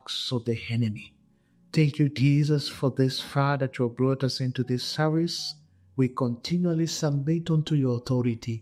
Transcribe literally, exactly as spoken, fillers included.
of the enemy. Thank you, Jesus, for this far that you brought us into this service. We continually submit unto your authority.